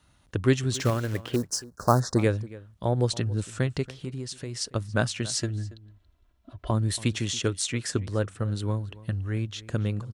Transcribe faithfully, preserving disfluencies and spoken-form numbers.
The bridge was drawn and the gates clashed together, almost into the frantic, hideous face of Master Simon, upon whose features showed streaks of blood from his wound and rage commingled.